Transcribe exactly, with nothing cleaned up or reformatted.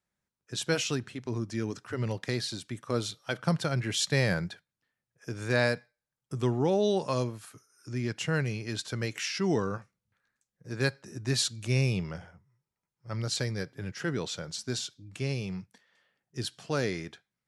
especially people who deal with criminal cases, because I've come to understand that the role of the attorney is to make sure that this game, I'm not saying that in a trivial sense, this game is played